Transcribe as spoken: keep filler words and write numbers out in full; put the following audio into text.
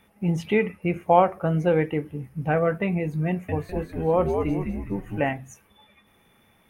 Instead, he fought conservatively, diverting his main forces towards the two flanks.